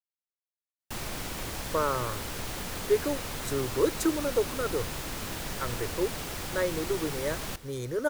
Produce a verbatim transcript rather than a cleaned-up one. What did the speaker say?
बा बेखौ जोबोद सोमोनांथाव खोनादों। आं बेखौ नायनो लुबैनाया नेनोनो